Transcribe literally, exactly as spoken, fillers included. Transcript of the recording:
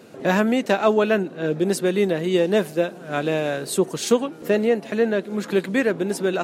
أهميتها أولا بالنسبة لنا هي نافذة على سوق الشغل، ثانيا تحل لنا مشكلة كبيرة بالنسبة